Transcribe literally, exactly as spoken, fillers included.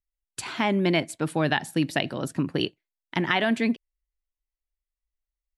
ten minutes before that sleep cycle is complete. And I don't drink